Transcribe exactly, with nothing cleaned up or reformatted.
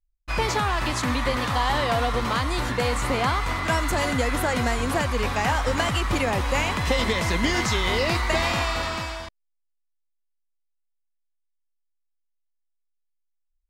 스페셜하게 준비되니까요. 여러분 많이 기대해주세요. 그럼 저희는 여기서 이만 인사드릴까요? 음악이 필요할 때 케이비에스 뮤직 땡!